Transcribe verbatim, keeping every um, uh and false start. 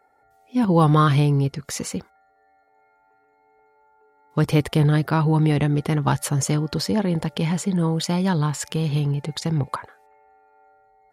ja huomaa hengityksesi. Voit hetken aikaa huomioida, miten vatsan seutusi ja rintakehäsi nousee ja laskee hengityksen mukana.